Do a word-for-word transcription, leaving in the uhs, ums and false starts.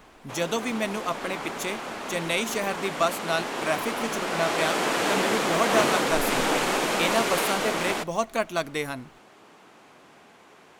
ਜਦੋਂ ਵੀ ਮੈਨੂੰ ਆਪਣੇ ਪਿੱਛੇ ਚੇਨਈ ਸ਼ਹਿਰ ਦੀ ਬੱਸ ਨਾਲ ਟ੍ਰੈਫਿਕ ਵਿੱਚ ਰੁਕਣਾ ਪਿਆ ਤਾਂ ਮੈਨੂੰ ਬਹੁਤ ਡਰ ਲੱਗਦਾ ਸੀ। ਇਹਨਾਂ ਬੱਸਾਂ ਦੇ ਬ੍ਰੇਕ ਬਹੁਤ ਘੱਟ ਲੱਗਦੇ ਹਨ।